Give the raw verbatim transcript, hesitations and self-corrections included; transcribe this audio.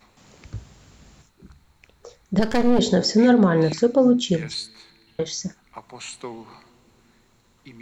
Да, конечно, все нормально, все получилось. Апостол